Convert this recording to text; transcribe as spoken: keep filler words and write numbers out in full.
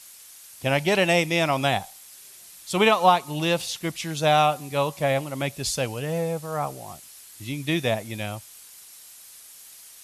Can I get an amen on that? So we don't like lift scriptures out and go, okay, I'm going to make this say whatever I want. Because you can do that, you know.